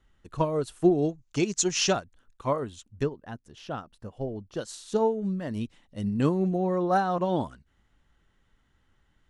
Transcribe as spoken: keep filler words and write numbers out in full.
The car is full, gates are shut. Cars built at the shops to hold just so many and no more allowed on.